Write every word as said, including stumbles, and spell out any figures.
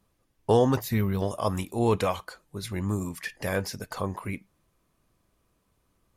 All material on the ore dock was removed down to the concrete.